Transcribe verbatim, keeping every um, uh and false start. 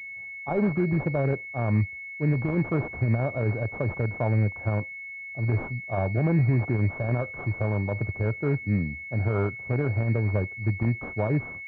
I was dubious about it. Um, when the game first came out, I was actually started following an account of this uh, woman who was doing fan art because she fell in love with the character, mm. and her Twitter handle was like the Duke's wife.